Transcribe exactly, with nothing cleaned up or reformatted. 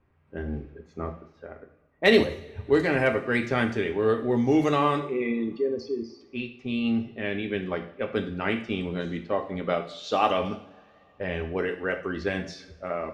and it's not the Saturday. Anyway, we're going to have a great time today. We're, we're moving on in Genesis eighteen, and even like up into nineteen, we're going to be talking about Sodom and what it represents uh,